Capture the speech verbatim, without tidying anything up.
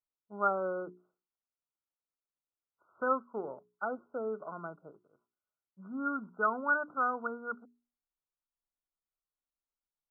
Like, so cool. I save all my pages. You don't want to throw away your